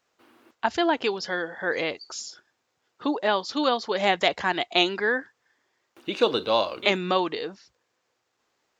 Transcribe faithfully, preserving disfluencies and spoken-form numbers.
I feel like it was her her ex. Who else? Who else would have that kind of anger? He killed a dog. And motive.